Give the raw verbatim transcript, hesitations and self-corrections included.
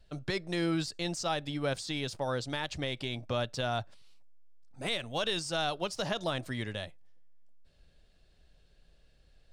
Some big news inside the U F C as far as matchmaking, but uh, man, what is uh, what's the headline for you today?